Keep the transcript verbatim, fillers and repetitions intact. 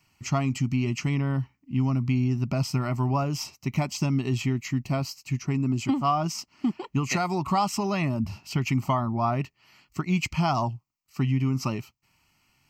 trying to be a trainer. You want to be the best there ever was. To catch them is your true test. To train them is your cause. You'll travel across the land, searching far and wide, for each pal for you to enslave.